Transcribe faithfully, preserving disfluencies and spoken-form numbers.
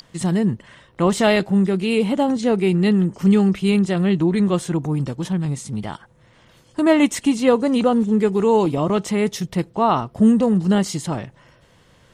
지사는 러시아의 공격이 해당 지역에 있는 군용 비행장을 노린 것으로 보인다고 설명했습니다. 흐멜리츠키 지역은 이번 공격으로 여러 채의 주택과 공동문화시설,